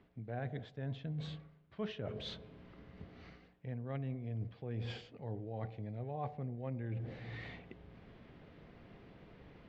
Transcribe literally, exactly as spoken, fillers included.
back extensions, push-ups, and running in place or walking. And I've often wondered